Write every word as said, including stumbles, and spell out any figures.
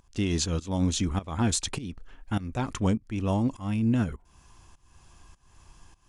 Dears, as long as you have a house to keep, and that won't be long, I know.